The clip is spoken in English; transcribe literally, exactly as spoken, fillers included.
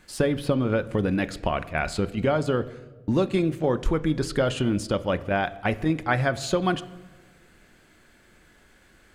save some of it for the next podcast. So if you guys are looking for Twippy discussion and stuff like that, I think I have so much